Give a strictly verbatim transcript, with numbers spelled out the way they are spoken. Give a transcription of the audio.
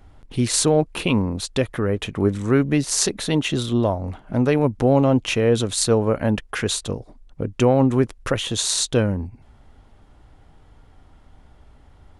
He saw kings decorated with rubies six inches long, and they were borne on chairs of silver and crystal, adorned with precious stone.